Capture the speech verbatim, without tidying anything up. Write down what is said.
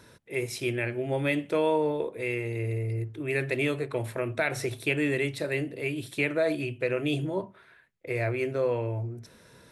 eh, si en algún momento eh, hubieran tenido que confrontarse izquierda y derecha, de- eh, izquierda y peronismo, eh, habiendo